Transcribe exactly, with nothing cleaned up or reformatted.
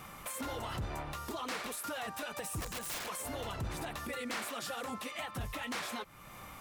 Снова планы пустая трата сил для запасного. Ждать перемен сложа руки — это, конечно,